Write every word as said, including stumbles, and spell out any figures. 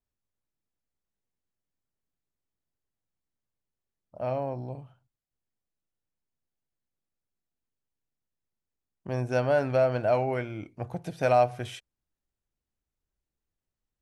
اه والله. من زمان بقى، من اول ما كنت بتلعب في الش...